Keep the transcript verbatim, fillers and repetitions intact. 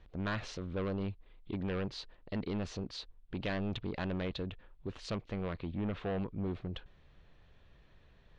the mass of villainy, ignorance, and innocence began to be animated with something like a uniform movement.